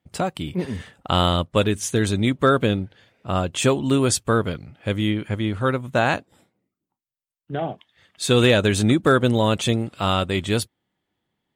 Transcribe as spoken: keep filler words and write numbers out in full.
Kentucky. Uh, but it's there's a new bourbon, uh, Joe Louis bourbon. Have you have you heard of that? No. So yeah, there's a new bourbon launching. Uh, they just